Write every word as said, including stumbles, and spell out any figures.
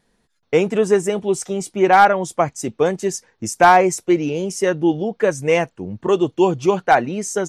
Entre os exemplos que inspiraram os participantes está a experiência do Lucas Neto, um produtor de hortaliças